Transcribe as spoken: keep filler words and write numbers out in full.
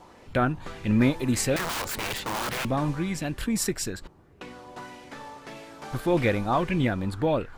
done in May eighty-seven, boundaries and three sixes before getting out in Yamin's ball.